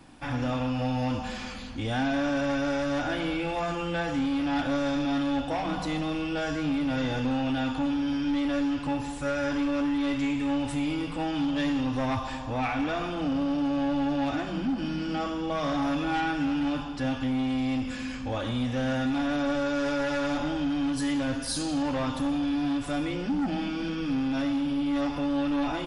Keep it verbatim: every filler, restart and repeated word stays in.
يحذرون يا أيها الذين آمنوا قاتلوا الذين يلونكم من الكفار وليجدوا فيكم غلظة واعلموا أن الله مع المتقين وإذا ما أنزلت سورة فمنهم من يقول